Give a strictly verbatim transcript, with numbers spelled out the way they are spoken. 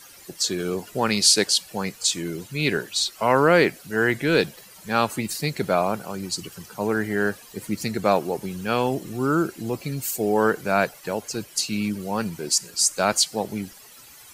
to twenty-six point two meters. All right, very good. Now if we think about, I'll use a different color here, if we think about what we know, we're looking for that delta T one business. That's what we